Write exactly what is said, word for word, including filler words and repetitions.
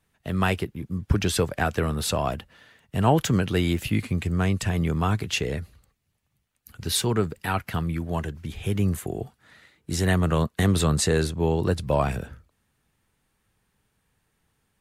and make it, put yourself out there on the side. And ultimately, if you can, can maintain your market share, the sort of outcome you want to be heading for is that Amazon says, well, let's buy her.